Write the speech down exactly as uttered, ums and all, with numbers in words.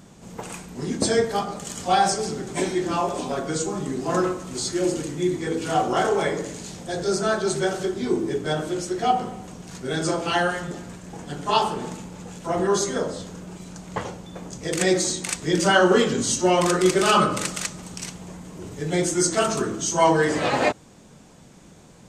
When you take classes at a community college like this one, you learn the skills that you need to get a job right away. That does not just benefit you, it benefits the company that ends up hiring and profiting from your skills. It makes the entire region stronger economically. It makes this country stronger economically.